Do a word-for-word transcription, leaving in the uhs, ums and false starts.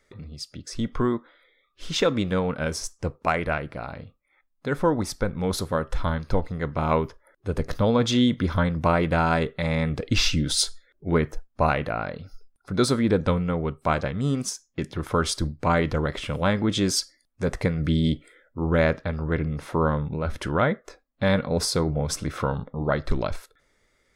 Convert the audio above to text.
and he speaks Hebrew, he shall be known as the Baidai guy. Therefore, we spent most of our time talking about the technology behind Baidai and the issues with Baidai. For those of you that don't know what Baidai means, it refers to bidirectional languages that can be read and written from left to right, and also mostly from right to left.